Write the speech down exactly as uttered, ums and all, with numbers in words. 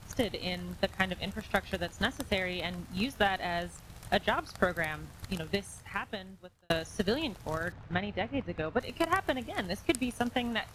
invested in the kind of infrastructure that's necessary and use that as a jobs program. You know, this happened with the civilian corps many decades ago, but it could happen again. This could be something that